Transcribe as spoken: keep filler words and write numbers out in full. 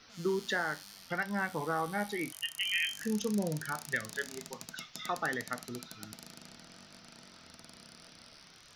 ดูจากพนักงานของเราน่าจะอีกครึ่งชั่วโมงครับเดี๋ยวจะมีคนเข้าไปเลยครับคุณลูกค้า